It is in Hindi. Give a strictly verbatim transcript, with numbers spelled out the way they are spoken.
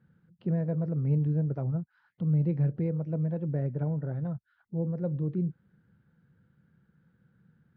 कि मैं अगर मतलब मेन रीजन बताऊं ना, तो मेरे घर पे मतलब मेरा जो बैकग्राउंड रहा है ना, वो मतलब दो तीन